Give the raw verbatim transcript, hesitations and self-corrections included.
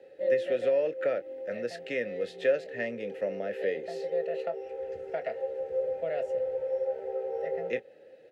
This was all cut and the skin was just hanging from my face. It